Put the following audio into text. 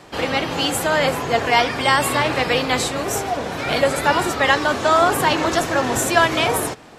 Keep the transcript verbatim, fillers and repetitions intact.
Primer piso del Real Plaza, en Peperina Shoes. Eh, los estamos esperando todos, hay muchas promociones.